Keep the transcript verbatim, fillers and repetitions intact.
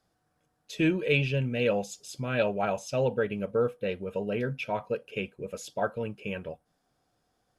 Two Asian males smile while celebrating a birthday with a layered chocolate cake with a sparkling candle.